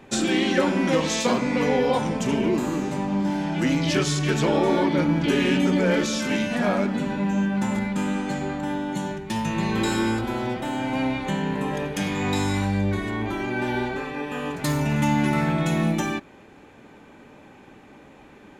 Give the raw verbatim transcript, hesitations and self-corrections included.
The younger son on tour, we just get on and play the best we can.